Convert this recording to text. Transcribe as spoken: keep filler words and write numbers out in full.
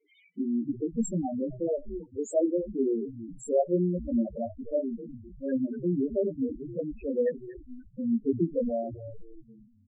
Y creo que esa manejo es algo que se ha venido con la práctica de la meditación. Y eso es lo que me gusta mucho ver en mi tipo de